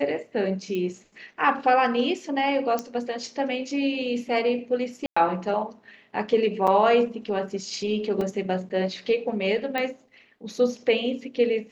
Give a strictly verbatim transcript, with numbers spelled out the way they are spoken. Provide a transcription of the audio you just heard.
Interessante isso. Ah, por falar nisso, né? Eu gosto bastante também de série policial. Então, aquele Voice que eu assisti, que eu gostei bastante, fiquei com medo, mas o suspense que eles